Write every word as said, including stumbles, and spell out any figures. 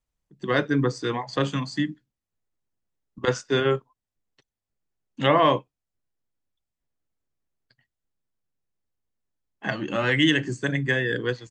كنت بقدم بس ما حصلش نصيب. بس اه اجي لك السنه الجايه يا باشا.